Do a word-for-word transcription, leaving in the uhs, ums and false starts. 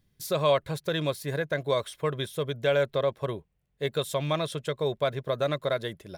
ଉଣେଇଶଶହ ଅଠସ୍ତରି ମସିହାରେ ତାଙ୍କୁ ଅକ୍ସଫୋର୍ଡ ବିଶ୍ୱବିଦ୍ୟାଳୟ ତରଫରୁ ଏକ ସମ୍ମାନସୂଚକ ଉପାଧି ପ୍ରଦାନ କରାଯାଇଥିଲା ।